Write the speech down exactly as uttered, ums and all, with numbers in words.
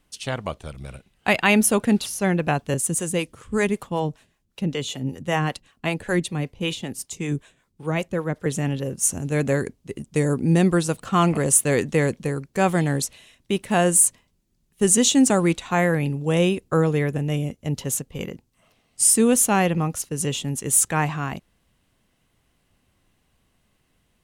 Let's chat about that a minute. I, I am so concerned about this. This is a critical condition that I encourage my patients to write their representatives. They're their they're members of Congress. They're they're they're governors, because physicians are retiring way earlier than they anticipated. Suicide amongst physicians is sky high.